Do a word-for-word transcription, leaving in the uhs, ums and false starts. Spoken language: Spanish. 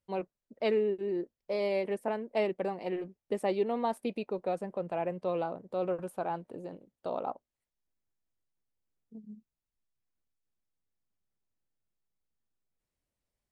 como el, el, el restaurante, el, perdón, el desayuno más típico que vas a encontrar en todo lado, en todos los restaurantes, en todo lado. Ujú.